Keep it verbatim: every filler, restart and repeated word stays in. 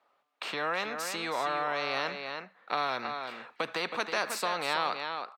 Curan, C U R R A N. Um, but they put that song out